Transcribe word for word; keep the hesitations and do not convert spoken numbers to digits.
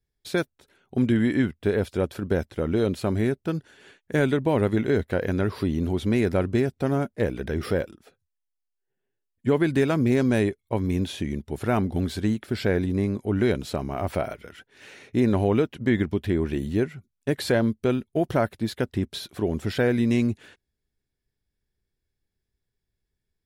Oavsett om du är ute efter att förbättra lönsamheten eller bara vill öka energin hos medarbetarna eller dig själv. Jag vill dela med mig av min syn på framgångsrik försäljning och lönsamma affärer. Innehållet bygger på teorier, exempel och praktiska tips från försäljning,